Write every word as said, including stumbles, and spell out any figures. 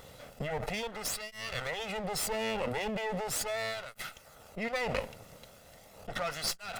European descent, of Asian descent, of Indian descent, of, you name it. Because it's not